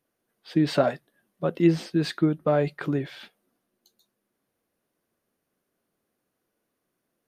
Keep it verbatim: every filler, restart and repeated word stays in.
Seaside, but is rescued by Cliff.